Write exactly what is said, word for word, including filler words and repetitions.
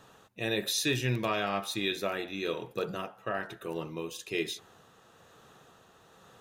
An excision biopsy is ideal, but not practical in most cases.